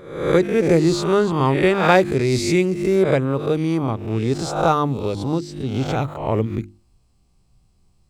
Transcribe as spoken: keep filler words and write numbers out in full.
أزِس منٛز mountain bike racing تہِ بین الاقوٲمی مقبولیتَس تام وٲژمٕژ تہٕ یہِ چھِ اکھ اولمپک